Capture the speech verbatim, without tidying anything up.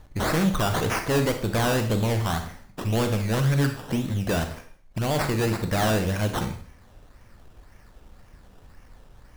The same process stirred up the Valley of the Mohawk to more than one hundred feet in depth, and also raised the Valley of the Hudson.